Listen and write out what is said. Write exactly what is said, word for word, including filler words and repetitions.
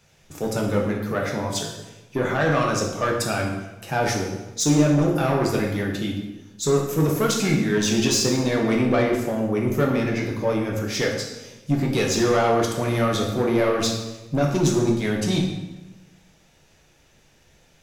full-time government correctional officer. You're hired on as a part-time casual, so you have no hours that are guaranteed. So for the first few years, you're just sitting there waiting by your phone, waiting for a manager to call you in for shifts. You could get zero hours, twenty hours, or forty hours. Nothing's really guaranteed.